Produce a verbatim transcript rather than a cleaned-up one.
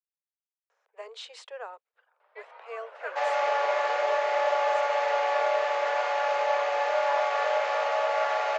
Then she stood up, with pale face.